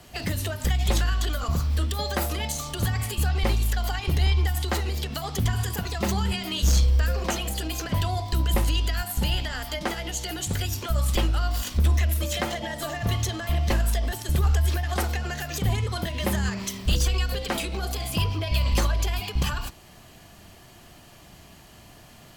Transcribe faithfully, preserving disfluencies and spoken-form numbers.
Geküsst, du hast recht, ich warte noch. Du doofes Snitch, du sagst, ich soll mir nichts drauf einbilden, dass du für mich gewotet hast, das habe ich auch vorher nicht. Warum klingst du nicht mehr doof? Du bist wie Darth Vader, denn deine Stimme spricht nur aus dem Off. Du kannst nicht rappen, also hör bitte meine Parts, dann wüsstest du auch, dass ich meine Hausaufgaben mache, habe ich in der Hinrunde gesagt. Ich hänge ab mit dem Typen aus der zehnten, der gerne Kräuterecke pafft.